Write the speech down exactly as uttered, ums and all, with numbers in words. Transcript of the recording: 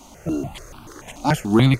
That's really